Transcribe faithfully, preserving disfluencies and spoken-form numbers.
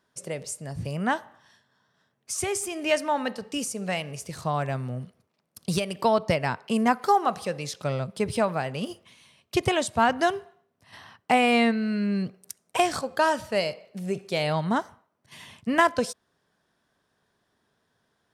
επιστρέψει στην Αθήνα. Σε συνδυασμό με το τι συμβαίνει στη χώρα μου γενικότερα, είναι ακόμα πιο δύσκολο και πιο βαρύ. Και τέλος πάντων, ε, έχω κάθε δικαίωμα να το